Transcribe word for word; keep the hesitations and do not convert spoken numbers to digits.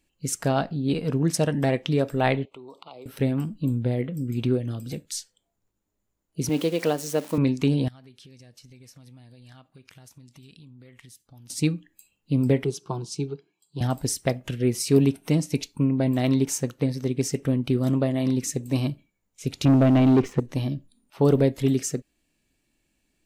इसका ये rules are directly applied to I frame embed video and objects. इसमें क्या क्या क्लासेस आपको मिलती है यहाँ देखिएगा, ज़्यादा अच्छी तरीके समझ में आएगा। यहाँ आपको एक क्लास मिलती है एम्बेड रिस्पॉन्सिव। एम्बेड रिस्पॉन्सिव यहाँ पे एस्पेक्ट रेशियो लिखते हैं, सिक्सटीन बाई नाइन लिख सकते हैं, उसी तरीके से ट्वेंटी वन बाई नाइन लिख सकते हैं, सिक्सटीन बाई नाइन लिख सकते हैं, फोर बाई थ्री लिख सकते हैं।